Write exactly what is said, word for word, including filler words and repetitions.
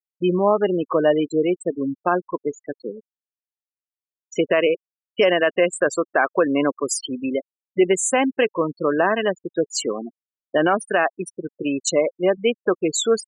di muovermi con la leggerezza di un falco pescatore. Setare tiene la testa sott'acqua il meno possibile, deve sempre controllare la situazione. La nostra istruttrice le ha detto che il suo